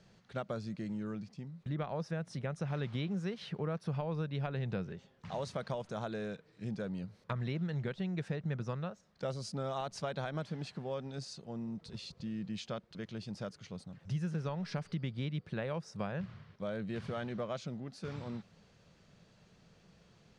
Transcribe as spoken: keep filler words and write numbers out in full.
Knapper Sieg gegen Euroleague-Team. Lieber auswärts die ganze Halle gegen sich oder zu Hause die Halle hinter sich? Ausverkaufte Halle hinter mir. Am Leben in Göttingen gefällt mir besonders? Dass es eine Art zweite Heimat für mich geworden ist und ich die, die Stadt wirklich ins Herz geschlossen habe. Diese Saison schafft die B G die Playoffs, weil? Weil wir für eine Überraschung gut sind und